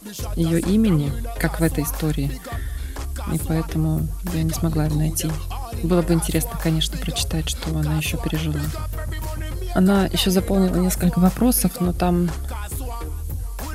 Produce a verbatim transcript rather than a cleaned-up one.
ее имени, как в этой истории. И поэтому я не смогла ее найти. Было бы интересно, конечно, прочитать, что она еще пережила. Она еще заполнила несколько вопросов, но там